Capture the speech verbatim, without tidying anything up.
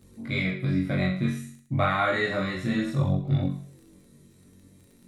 que pues diferentes bares a veces o como